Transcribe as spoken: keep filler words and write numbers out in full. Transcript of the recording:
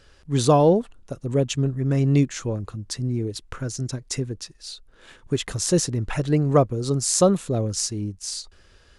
Resolved that the regiment remain neutral and continue its present activities, which consisted in peddling rubbers and sunflower seeds.